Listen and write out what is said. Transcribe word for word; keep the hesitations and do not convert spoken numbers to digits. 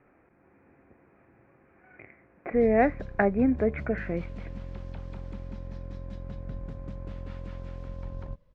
си эс один точка шесть.